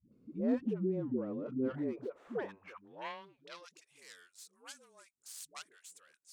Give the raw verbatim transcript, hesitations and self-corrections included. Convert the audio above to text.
the edge of the umbrella there hangs a fringe of long, delicate hairs, rather like spider's threads.